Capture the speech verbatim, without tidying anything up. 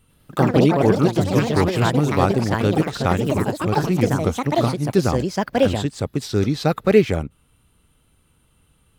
Company کوٚر نہٕ تُہنٛدِس پوسٹرس منٛز وعدٕ مطٲبق سانہِ گروپہٕ خٲطرٕ یِم گژھنُک کانٛہہ انتظام۔ امہِ سۭتۍ سپٕدۍ سٲری سخ پریشان۔